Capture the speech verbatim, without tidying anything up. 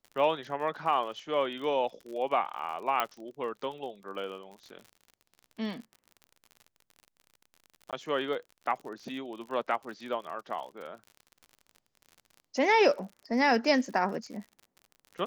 然后你上面看了，需要一个火把、蜡烛或者灯笼之类的东西。嗯。它需要一个打火机，我都不知道打火机到哪儿找的。咱家有，咱家有电子打火机。真